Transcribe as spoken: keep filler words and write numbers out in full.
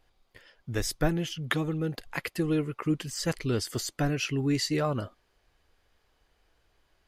The Spanish government actively recruited settlers for Spanish Louisiana.